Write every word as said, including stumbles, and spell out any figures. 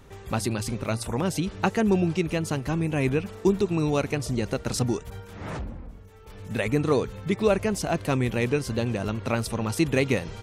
Masing-masing transformasi akan memungkinkan sang Kamen Rider untuk mengeluarkan senjata tersebut. Dragon Road dikeluarkan saat Kamen Rider sedang dalam transformasi Dragon.